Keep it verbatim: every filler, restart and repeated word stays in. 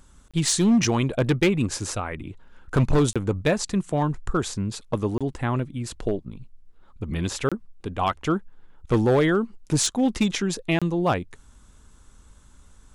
He soon joined a debating society composed of the best-informed persons of the little town of East Poultney. The minister, the doctor, the lawyer, the school teachers, and the like.